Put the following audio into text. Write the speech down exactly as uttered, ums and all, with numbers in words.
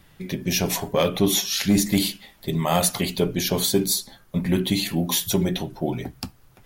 Bischof Hubertus schließlich den Maastrichter Bischofssitz und Lüttich wuchs zur Metropole.